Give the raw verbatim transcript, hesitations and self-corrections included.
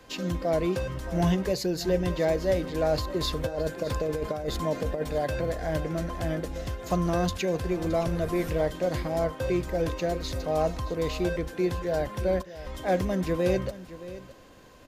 इंकारी मुहिम के सिलसिले में जायज़ा इजलास की सदारत करते हुए कहा। इस मौके पर director Edmund and फन्नास Chaudhary, Ghulam Nabi director horticulture, Saad Qureshi deputy director Edmund, Javed